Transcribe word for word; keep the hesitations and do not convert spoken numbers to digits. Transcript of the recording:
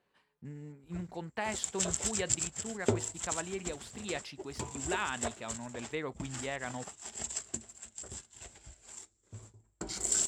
mh, in un contesto in cui addirittura questi cavalieri austriaci, questi ulani, che erano del vero quindi erano